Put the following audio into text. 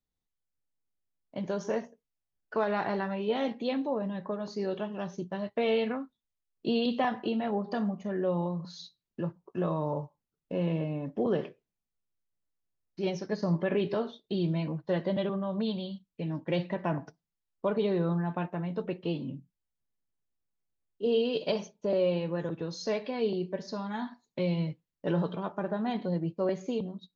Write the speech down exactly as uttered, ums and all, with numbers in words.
Entonces, con la, a la medida del tiempo, bueno, he conocido otras racitas de perros y, tam- y me gustan mucho los, los, los eh, poodle. Pienso que son perritos y me gustaría tener uno mini que no crezca tanto, porque yo vivo en un apartamento pequeño. Y este, bueno, yo sé que hay personas eh, de los otros apartamentos, he visto vecinos